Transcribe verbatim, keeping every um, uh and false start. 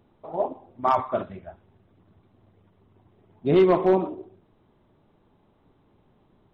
तो माफ कर देगा। यही मफ़हूम